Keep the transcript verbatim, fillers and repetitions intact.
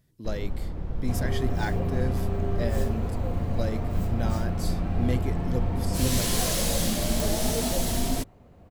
like being sexually active and like not make it look seem like